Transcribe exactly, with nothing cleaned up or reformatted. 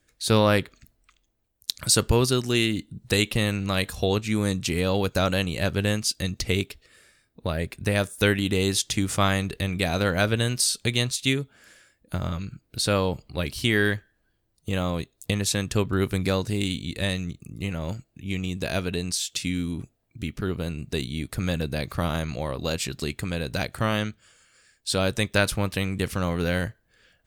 So like supposedly they can like hold you in jail without any evidence and take like they have thirty days to find and gather evidence against you. Um, so like here, you know, innocent until proven guilty, and you know, you need the evidence to be proven that you committed that crime or allegedly committed that crime. So I think that's one thing different over there.